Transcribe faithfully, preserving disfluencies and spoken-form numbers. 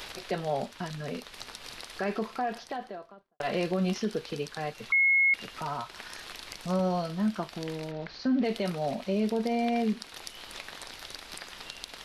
でもあの外国から来たって分かったら英語にすぐ切り替えてくるとか、うん、なんかこう住んでても英語で